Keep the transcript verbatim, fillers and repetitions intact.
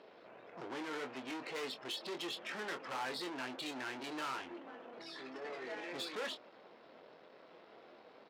a winner of the U K's prestigious Turner Prize in nineteen ninety-nine. His first